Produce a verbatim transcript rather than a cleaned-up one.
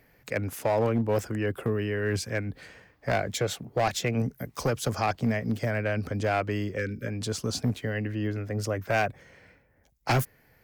and following both of your careers and uh, just watching clips of Hockey Night in Canada and Punjabi and, and just listening to your interviews and things like that, I've